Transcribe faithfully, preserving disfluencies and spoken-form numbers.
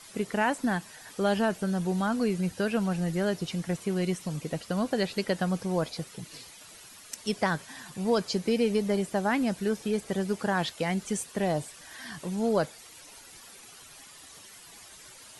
прекрасно ложатся на бумагу, из них тоже можно делать очень красивые рисунки. Так что мы подошли к этому творчески. Итак, вот четыре вида рисования, плюс есть разукрашки, антистресс. Вот.